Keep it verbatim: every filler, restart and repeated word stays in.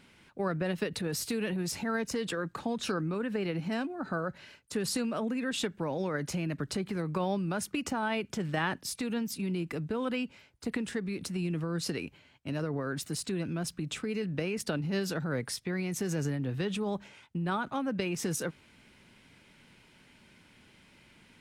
or a benefit to a student whose heritage or culture motivated him or her to assume a leadership role or attain a particular goal must be tied to that student's unique ability to contribute to the university. In other words, the student must be treated based on his or her experiences as an individual, not on the basis of